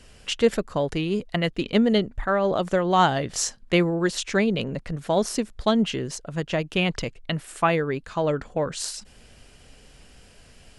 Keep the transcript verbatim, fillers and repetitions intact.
difficulty, and at the imminent peril of their lives, they were restraining the convulsive plunges of a gigantic and fiery colored horse.